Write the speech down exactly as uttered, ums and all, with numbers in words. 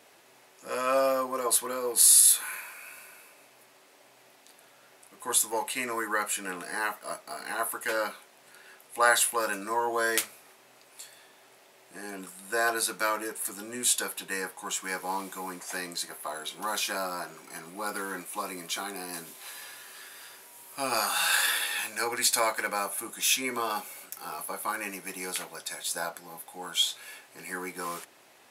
Uh, what else? What else? Of course, the volcano eruption in Af uh, Africa, flash flood in Norway, and that is about it for the news stuff today. Of course, we have ongoing things. You got fires in Russia, and, and weather, and flooding in China, and, uh, and nobody's talking about Fukushima. Uh, if I find any videos, I will attach that below, of course. And here we go.